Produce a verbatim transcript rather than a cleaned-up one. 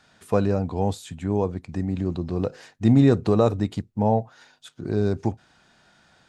Il fallait un grand studio avec des millions de dollars, des milliers de dollars d'équipement euh, pour